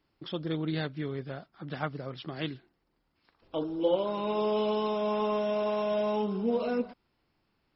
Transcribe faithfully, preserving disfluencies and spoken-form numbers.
soo diray wariyaha v o da Cabdixaafid Cawil Ismaaciil. Allahu akbar.